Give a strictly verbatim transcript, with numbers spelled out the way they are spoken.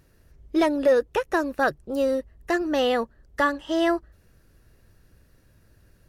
Lần lượt các con vật như con mèo, con heo,